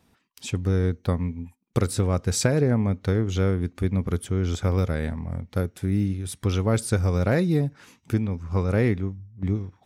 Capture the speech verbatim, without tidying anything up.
Щоб там працювати серіями, ти вже, відповідно, працюєш з галереями. Та твій споживач – це галереї, він в галереї люб, люб,